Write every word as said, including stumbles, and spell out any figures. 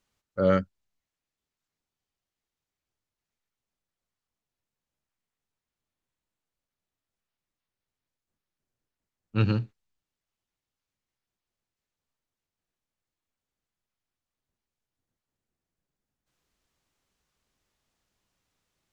É. Uhum.